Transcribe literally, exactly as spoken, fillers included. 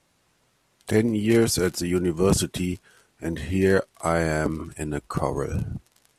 Ten years at the university, and here I am in a chorale.